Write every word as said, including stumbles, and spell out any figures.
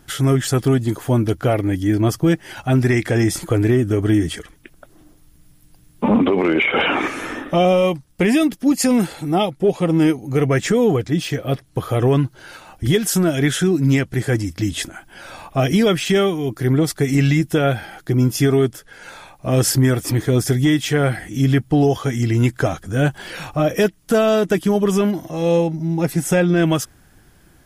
научный сотрудник фонда Карнеги из Москвы Андрей Колесников. Андрей, добрый вечер. Добрый вечер. Президент Путин на похороны Горбачева, в отличие от похорон Ельцина, решил не приходить лично. И вообще кремлевская элита комментирует смерть Михаила Сергеевича или плохо, или никак, да? Это, таким образом, официальная Москва.